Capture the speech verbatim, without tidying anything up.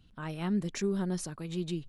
I am the true Hanasakwa Gigi.